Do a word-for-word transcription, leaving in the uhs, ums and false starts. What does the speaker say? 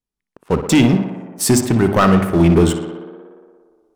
fourteen. System requirement for Windows